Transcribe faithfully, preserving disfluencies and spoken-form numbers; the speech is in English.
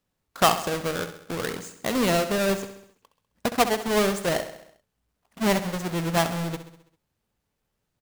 crossover worries. And, you know, there was a couple tours that I had visited without me to